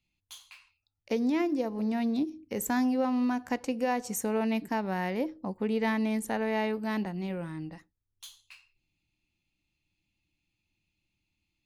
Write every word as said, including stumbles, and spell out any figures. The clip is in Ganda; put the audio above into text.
Ennyanja Bunyonyi esangibwa mu makkati ga Kisoro ne Kabale okuliraana ensalo ya Uganda ne Rwanda.